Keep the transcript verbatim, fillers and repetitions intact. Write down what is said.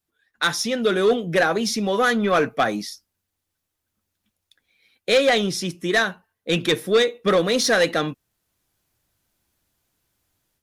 haciéndole un gravísimo daño al país. Ella insistirá en que fue promesa de campaña